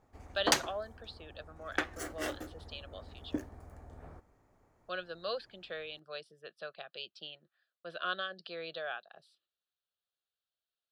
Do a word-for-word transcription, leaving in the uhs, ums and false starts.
but it's all in pursuit of a more equitable and sustainable future. One of the most contrarian voices at SOCAP eighteen was Anand Giridharadas.